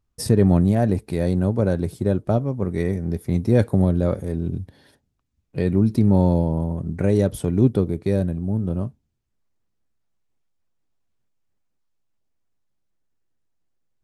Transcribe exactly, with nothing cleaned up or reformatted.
ceremoniales que hay, ¿no? Para elegir al Papa, porque en definitiva es como la- el, el último rey absoluto que queda en el mundo, ¿no?